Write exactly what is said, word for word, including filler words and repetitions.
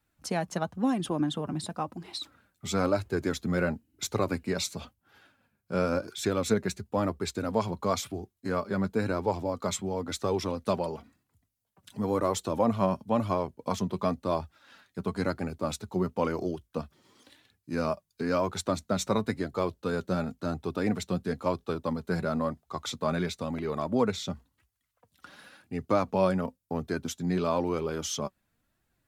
sijaitsevat vain Suomen suurimmissa kaupungeissa? No sehän lähtee tietysti meidän strategiasta. Siellä on selkeästi painopisteenä vahva kasvu ja, ja me tehdään vahvaa kasvua oikeastaan usealla tavalla. Me voidaan ostaa vanhaa, vanhaa asuntokantaa ja toki rakennetaan sitten kovin paljon uutta. Ja, ja oikeastaan tämän strategian kautta ja tämän, tämän tuota investointien kautta, jota me tehdään noin kaksisataa neljäsataa miljoonaa vuodessa, niin pääpaino on tietysti niillä alueilla, jossa